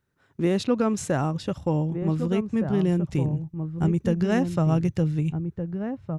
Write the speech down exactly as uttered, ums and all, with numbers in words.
ויש לו גם שיער שחור, מבריק מבריליאנטין. המתאגרף הרג את אבי.